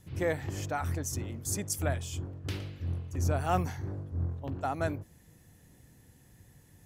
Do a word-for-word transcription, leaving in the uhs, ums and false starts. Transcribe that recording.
Stachelsee im Sitzfleisch dieser Herren und Damen